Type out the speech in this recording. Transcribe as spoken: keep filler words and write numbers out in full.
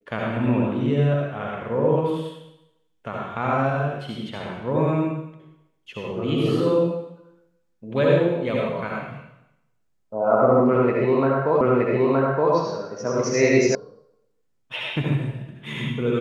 carne molida, arroz, tajada, chicharrón, chorizo, huevo y aguacate. Ah, pero, pero que tiene más cosas, pero que tiene más cosas. Esa miseria. Pero